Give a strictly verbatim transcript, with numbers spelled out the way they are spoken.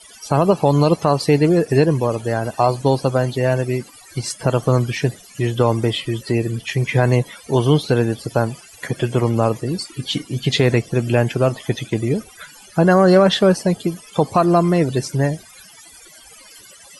Sana da fonları tavsiye edebilir, ederim bu arada yani. Az da olsa bence yani bir hisse tarafını düşün. yüzde on beş, yüzde yirmi. Çünkü hani uzun süredir zaten kötü durumlardayız. İki, iki çeyrekleri bilançolar da kötü geliyor. Hani ama yavaş yavaş sanki toparlanma evresine